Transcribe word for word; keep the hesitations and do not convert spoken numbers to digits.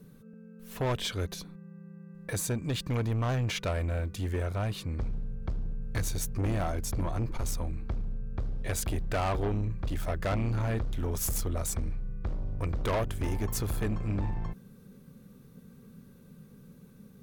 Fortschritt. Es sind nicht nur die Meilensteine, die wir erreichen. Es ist mehr als nur Anpassung. Es geht darum, die Vergangenheit loszulassen und dort Wege zu finden,